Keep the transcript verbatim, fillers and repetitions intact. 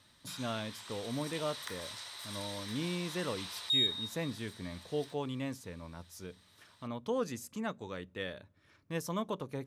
しない、ちょっと思い出があって、あのにせんじゅうきゅう、にせんじゅうきゅうねん高校にねん生の夏、あの当時好きな子がいて、でその子と結